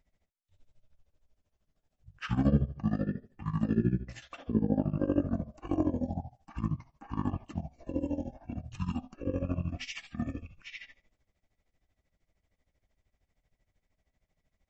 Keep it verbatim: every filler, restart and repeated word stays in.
Joe built the old Toronado-powered Pink Panther car of the eponymous films.